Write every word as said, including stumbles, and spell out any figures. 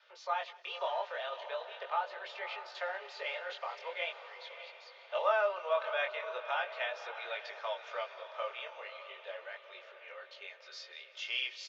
Slash B-ball for eligibility, deposit restrictions, terms, and responsible gaming resources. Hello, and welcome back into the podcast that we like to call From the Podium, where you hear directly from your Kansas City Chiefs.